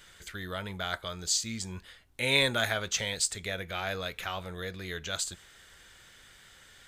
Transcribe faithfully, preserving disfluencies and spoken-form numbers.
three running back on the season, and I have a chance to get a guy like Calvin Ridley or Justin